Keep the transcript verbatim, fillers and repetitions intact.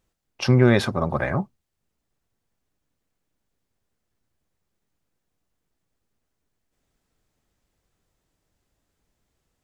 중요해서 그런 거네요.